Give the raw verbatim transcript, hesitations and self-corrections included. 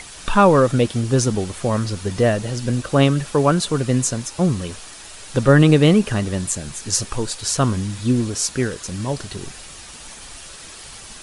power of making visible the forms of the dead has been claimed for one sort of incense only. The burning of any kind of incense is supposed to summon viewless spirits in multitude.